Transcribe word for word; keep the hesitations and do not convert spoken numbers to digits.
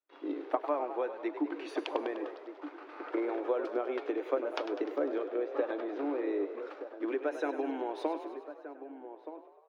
Et parfois on voit des couples qui se promènent et on voit le mari au téléphone, la femme au téléphone, ils ont resté à la maison et ils voulaient passer un bon moment ensemble.